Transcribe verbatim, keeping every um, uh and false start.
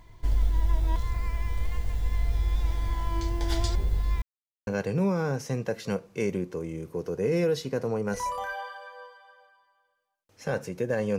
流れのは選択肢の L ということでよろしいかと思います。さあ続いてだいよん